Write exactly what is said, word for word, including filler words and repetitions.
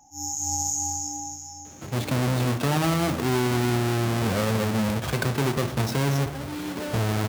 Jusqu'à mes dix-huit ans, et euh, fréquenter l'école française. Euh,